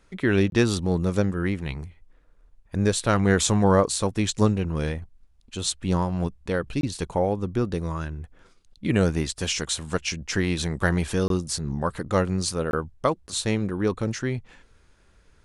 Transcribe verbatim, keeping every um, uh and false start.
particularly dismal November evening, and this time we are somewhere out southeast London way, just beyond what they are pleased to call the building line. You know, these districts of wretched trees and grimy fields and market gardens that are about the same to real country.